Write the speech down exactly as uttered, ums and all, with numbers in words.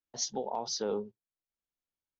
festival also